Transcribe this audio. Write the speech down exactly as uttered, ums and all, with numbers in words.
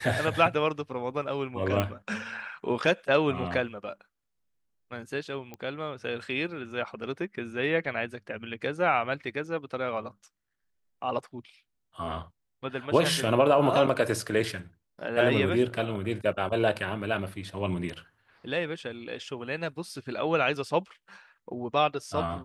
انا طلعت برضه في رمضان اول والله. مكالمه، وخدت اول اه. مكالمه بقى. ما انساش اول مكالمه: مساء الخير، ازي حضرتك، ازيك، انا عايزك تعمل لي كذا، عملت كذا بطريقه غلط، على طول. اه. بدل مشهد وش انا ال... برضه اول مكالمه اه كانت اسكليشن. لا كلم يا المدير، باشا. كلم المدير، ده بعمل لك يا عم، لا ما فيش، هو المدير. لا يا باشا، الشغلانه بص في الاول عايزه صبر، وبعد الصبر اه.